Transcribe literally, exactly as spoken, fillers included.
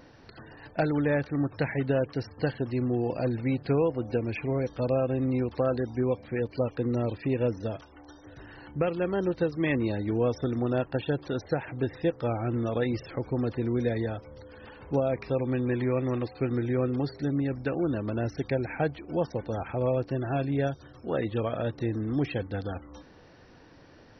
الولايات المتحدة تستخدم الفيتو ضد مشروع قرار يطالب بوقف إطلاق النار في غزة. برلمان تزمانيا يواصل مناقشة سحب الثقة عن رئيس حكومة الولاية. وأكثر من مليون ونصف المليون مسلم يبدأون مناسك الحج وسط حرارة عالية وإجراءات مشددة.